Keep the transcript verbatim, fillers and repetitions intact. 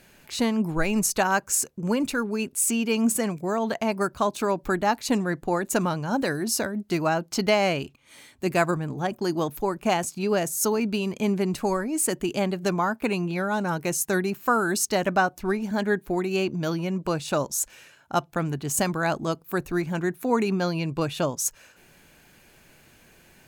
grain stocks, winter wheat seedings, and world agricultural production reports, among others, are due out today. The government likely will forecast U S soybean inventories at the end of the marketing year on August thirty-first at about three hundred forty-eight million bushels, up from the December outlook for three hundred forty million bushels.